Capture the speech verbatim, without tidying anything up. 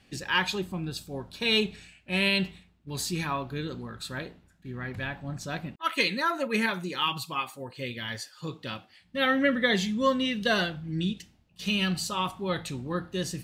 is actually from this four K, and we'll see how good it works, right? Be right back one second. Okay, now that we have the OBSBot four K, guys, hooked up. Now remember, guys, you will need the Meet Cam software to work this. If